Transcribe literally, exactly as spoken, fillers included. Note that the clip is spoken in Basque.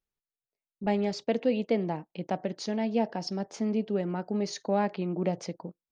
Baina aspertu egiten da, eta pertsonaiak asmatzen ditu emakumezkoak inguratzeko.